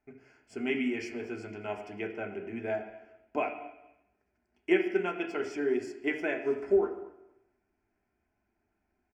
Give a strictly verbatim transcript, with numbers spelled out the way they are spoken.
So maybe Ish Smith isn't enough to get them to do that. But if the Nuggets are serious, if that report